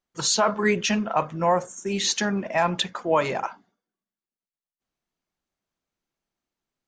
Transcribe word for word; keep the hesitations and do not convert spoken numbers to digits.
The subregion of Northeastern Antioquia.